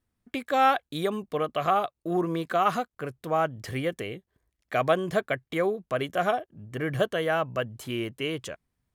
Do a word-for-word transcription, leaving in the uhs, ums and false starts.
शाटिका इयं पुरतः ऊर्मिकाः कृत्वा ध्रियते, कबन्धकट्यौ परितः दृढतया बध्येते च।